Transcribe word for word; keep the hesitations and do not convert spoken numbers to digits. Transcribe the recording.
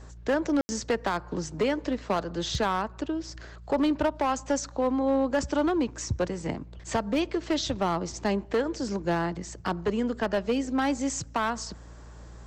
tanto nos espetáculos dentro e fora dos teatros, como em propostas como Gastronomics, por exemplo. Saber que o festival está em tantos lugares, abrindo cada vez mais espaço